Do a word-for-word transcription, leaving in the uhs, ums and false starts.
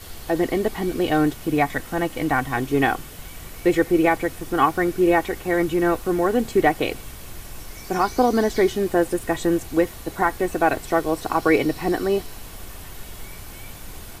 of an independently owned pediatric clinic in downtown Juneau. Bayshore Pediatrics has been offering pediatric care in Juneau for more than two decades. But hospital administration says discussions with the practice about its struggles to operate independently